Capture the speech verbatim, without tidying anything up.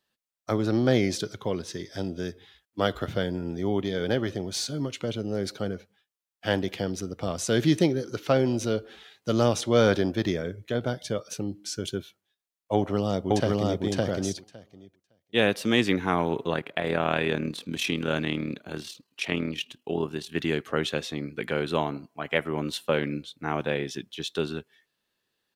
I was amazed at the quality, and the microphone and the audio and everything was so much better than those kind of handy cams of the past. So if you think that the phones are the last word in video, go back to some sort of old reliable old tech, reliable and tech, and you, and you, yeah, it's amazing how like A I and machine learning has changed all of this video processing that goes on. Like everyone's phones nowadays, it just does a